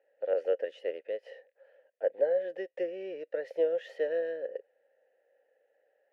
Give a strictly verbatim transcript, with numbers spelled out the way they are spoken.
Раз, два, три, четыре, пять. Однажды ты проснешься